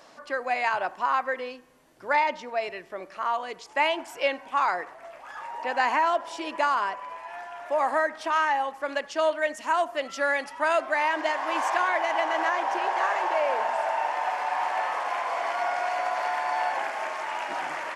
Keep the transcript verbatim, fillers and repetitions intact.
worked her way out of poverty, graduated from college, thanks in part to the help she got for her child from the Children's Health Insurance Program that we started in the nineteen nineties.